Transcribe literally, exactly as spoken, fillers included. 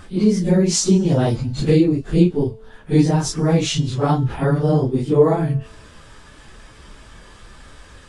It is very stimulating to be with people whose aspirations run parallel with your own.